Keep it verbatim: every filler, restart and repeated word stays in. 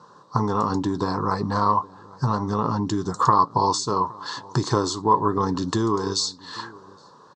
I'm going to undo that right now, and I'm going to undo the crop also, because what we're going to do is